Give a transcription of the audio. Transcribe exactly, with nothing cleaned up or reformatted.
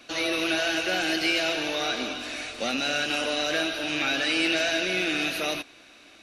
بادي الرأي وما نرى لكم علينا من فضل